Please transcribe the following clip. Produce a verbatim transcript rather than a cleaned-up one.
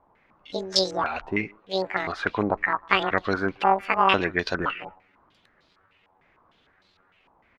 I dati, la seconda K, rappresenta l'Lega italiana.